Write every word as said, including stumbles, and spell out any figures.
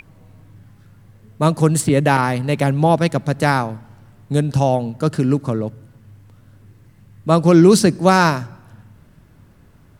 บางคนเสียดายในการมอบให้กับพระเจ้าเงินทองก็คือรูปเคารพบางคนรู้สึกว่า